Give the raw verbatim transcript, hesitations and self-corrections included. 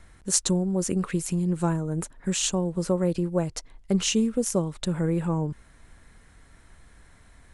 The storm was increasing in violence, her shawl was already wet, and she resolved to hurry home.